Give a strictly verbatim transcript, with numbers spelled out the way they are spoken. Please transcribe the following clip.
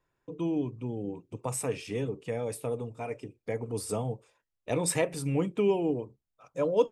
do, do, do Passageiro, que é a história de um cara que pega o busão. Eram uns raps muito. É um outro